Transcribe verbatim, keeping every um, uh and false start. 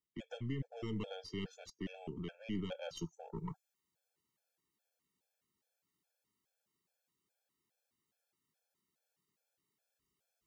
y también pueden balancear su estilo de vida a su forma.